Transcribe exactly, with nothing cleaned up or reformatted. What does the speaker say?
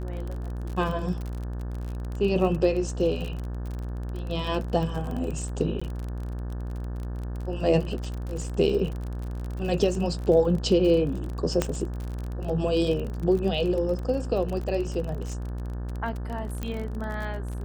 pañuelos, así que Ajá. Sí, romper, este, piñata, este, comer, este, bueno, aquí hacemos ponche y cosas así, como muy buñuelos, cosas como muy tradicionales. acá sí es más